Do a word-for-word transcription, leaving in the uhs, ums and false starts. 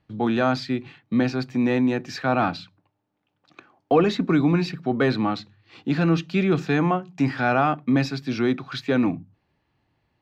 μπολιάσει μέσα στην έννοια της χαράς. Όλες οι προηγούμενες εκπομπές μας είχαν ως κύριο θέμα την χαρά μέσα στη ζωή του χριστιανού.